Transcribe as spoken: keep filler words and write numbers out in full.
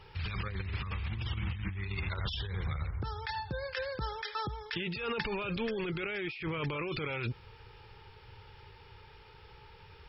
Идя на поводу у набирающего обороты рождения.